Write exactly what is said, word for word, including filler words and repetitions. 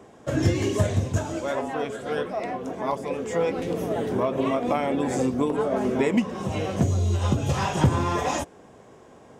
Wagon fresh strip, mouse on the track, about to do my thing, loose as a goose. Baby.